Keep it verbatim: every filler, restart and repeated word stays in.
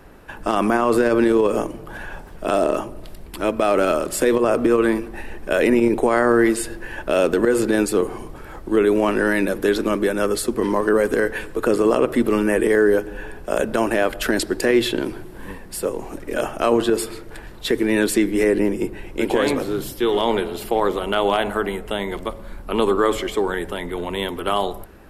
Uh, Miles Avenue, uh, uh, about uh, Save-A-Lot building, uh, any inquiries? Uh, the residents are really wondering if there's going to be another supermarket right there, because a lot of people in that area uh, don't have transportation. So, yeah, I was just checking in to see if you had any inquiries. James is still on it as far as I know. I hadn't heard anything about another grocery store or anything going in, but I'll